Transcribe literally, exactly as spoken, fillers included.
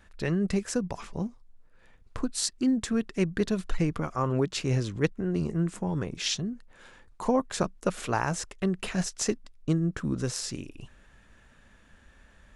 then takes a bottle, puts into it a bit of paper on which he has written the information, corks up the flask, and casts it into the sea.